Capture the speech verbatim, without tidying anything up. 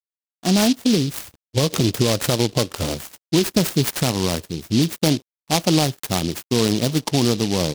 And I'm Felice. Welcome to our travel podcast. We're specialist travel writers, and we've spent half a lifetime exploring every corner of the world.